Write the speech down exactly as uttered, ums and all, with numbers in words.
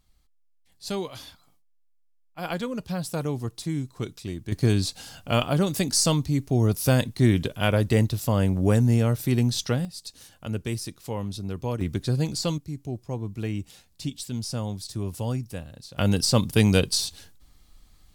So I don't want to pass that over too quickly, because uh, I don't think some people are that good at identifying when they are feeling stressed and the basic forms in their body, because I think some people probably teach themselves to avoid that, and it's something that's